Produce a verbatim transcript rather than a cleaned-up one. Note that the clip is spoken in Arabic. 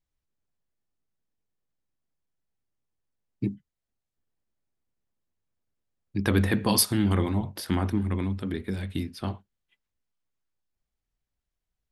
انت بتحب اصلا المهرجانات؟ سمعت مهرجانات قبل كده اكيد، صح؟